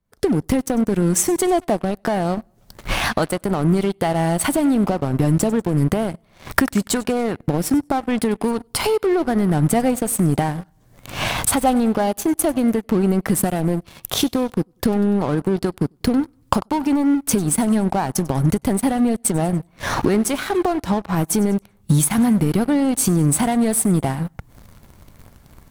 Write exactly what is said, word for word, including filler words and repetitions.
또 못할 정도로 순진했다고 할까요? 어쨌든 언니를 따라 사장님과 면접을 보는데 그 뒤쪽에 머슴밥을 들고 테이블로 가는 남자가 있었습니다. 사장님과 친척인 듯 보이는 그 사람은 키도 보통, 얼굴도 보통, 겉보기는 제 이상형과 아주 먼 듯한 사람이었지만 왠지 한 번 더 봐지는 이상한 매력을 지닌 사람이었습니다.